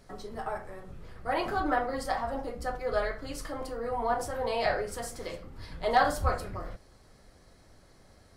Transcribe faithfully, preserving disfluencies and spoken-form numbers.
In the art room. Running Club members that haven't picked up your letter, please come to room one seven eight at recess today. And now the sports report.